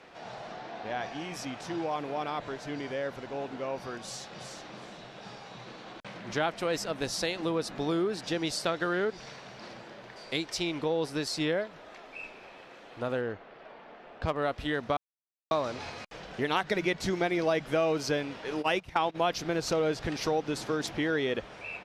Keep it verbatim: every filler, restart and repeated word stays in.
Yeah, easy two-on-one opportunity there for the Golden Gophers. Draft choice of the Saint Louis Blues, Jimmy Stungarud. eighteen goals this year. Another cover up here by Cullen. You're not going to get too many like those, and like how much Minnesota has controlled this first period.